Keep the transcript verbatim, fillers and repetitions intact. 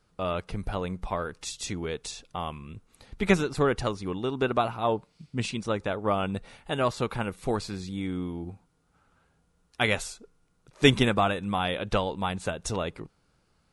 uh, compelling part to it, um, because it sort of tells you a little bit about how machines like that run, and also kind of forces you, I guess, thinking about it in my adult mindset to like